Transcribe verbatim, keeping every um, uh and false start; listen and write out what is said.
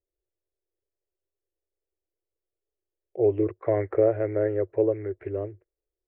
Olur kanka, hemen yapalım bir plan.